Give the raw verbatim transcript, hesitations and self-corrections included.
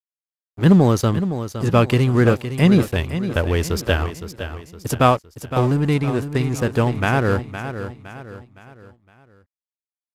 Minimalism, Minimalism is about getting rid of getting anything, rid of anything that weighs us down. Weighs us down. It's about, it's about eliminating the things that don't matter. matter, matter, matter.